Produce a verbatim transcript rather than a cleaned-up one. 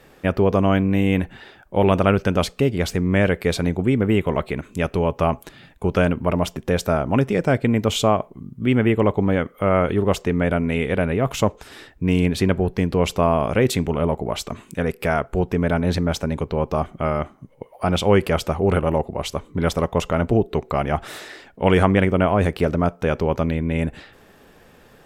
Ja tuota noin niin, ollaan täällä nyt taas Keikkikästin merkeissä, niin kuin viime viikollakin. Ja tuota, kuten varmasti teistä moni tietääkin, niin tuossa viime viikolla, kun me ö, julkaistiin meidän niin edellinen jakso, niin siinä puhuttiin tuosta Raging Bull-elokuvasta. Eli puhuttiin meidän ensimmäistä niin kuin tuota, ö, aina oikeasta urheiluelokuvasta, millä sitä ei ole koskaan ennen puhuttukaan. Ja oli ihan mielenkiintoinen aihe kieltämättä. Ja tuota niin, niin